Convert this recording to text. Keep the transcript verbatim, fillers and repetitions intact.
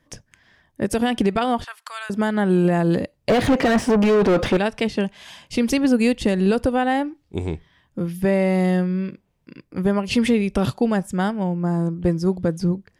לצורך העניין, כי דיברנו עכשיו כל הזמן על, על איך להיכנס לזוגיות, או תחילת קשר, שנמצאים בזוגיות שלא טובה להם, ו... ומרגישים שהתרחקו מעצמם, או מהבן זוג, בת זוג,